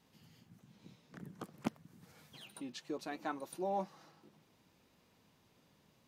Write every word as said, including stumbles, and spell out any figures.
Huge kill tank under the floor.